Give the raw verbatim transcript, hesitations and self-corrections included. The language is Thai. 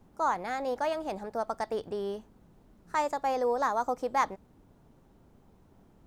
ก่อนหน้านี้ก็ยังเห็นทำตัวปกติดีใครจะไปรู้ล่ะว่าเขาคิดแบบ